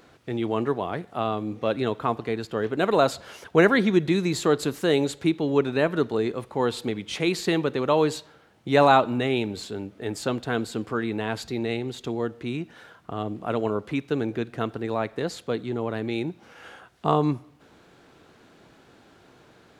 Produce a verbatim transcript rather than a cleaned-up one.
And you wonder why, um, but, you know, complicated story. But nevertheless, whenever he would do these sorts of things, people would inevitably, of course, maybe chase him, but they would always yell out names, and, and sometimes some pretty nasty names toward P. Um, I don't want to repeat them in good company like this, but you know what I mean. Um,